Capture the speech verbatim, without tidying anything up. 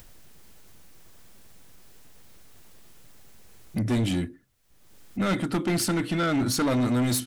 Entendi. Não, é que eu tô pensando aqui na, sei lá, na, na minha,